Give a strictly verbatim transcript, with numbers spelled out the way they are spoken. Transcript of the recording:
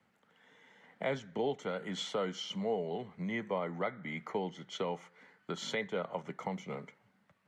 As Balta is so small, nearby Rugby calls itself the centre of the continent.